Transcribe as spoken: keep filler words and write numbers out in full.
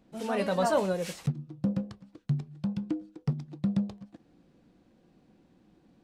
生まれた場所は生まれた地。